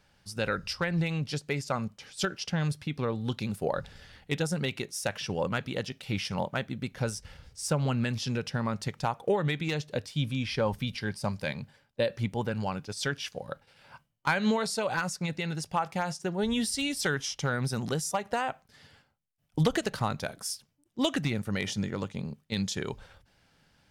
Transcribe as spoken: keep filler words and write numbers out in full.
that are trending just based on t- search terms people are looking for. It doesn't make it sexual. It might be educational. It might be because someone mentioned a term on TikTok, or maybe a, a T V show featured something that people then wanted to search for. I'm more so asking at the end of this podcast that when you see search terms and lists like that, look at the context. Look at the information that you're looking into.